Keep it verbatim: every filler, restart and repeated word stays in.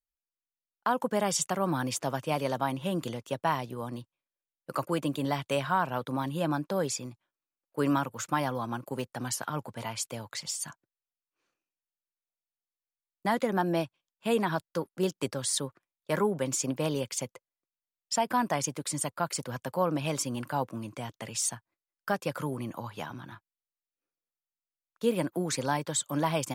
Alkuperäisestä romaanista ovat jäljellä vain henkilöt ja pääjuoni, joka kuitenkin lähtee haarautumaan hieman toisin kuin Markus Majaluoman kuvittamassa alkuperäisteoksessa. Näytelmämme Heinähattu, Vilttitossu ja Rubensin veljekset sai kantaesityksensä kaksituhattakolme Helsingin kaupunginteatterissa Katja Kruunin ohjaamana. Kirjan uusi laitos on läheisen